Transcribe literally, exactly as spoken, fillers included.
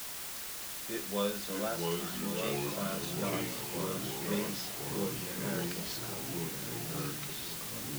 It was the last J class was was raised for the Americans.